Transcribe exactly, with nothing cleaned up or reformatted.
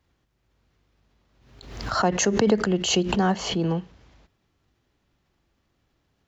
хочу переключить на афину